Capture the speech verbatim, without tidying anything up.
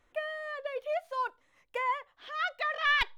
แกในที่สุดแกห้ากะรัต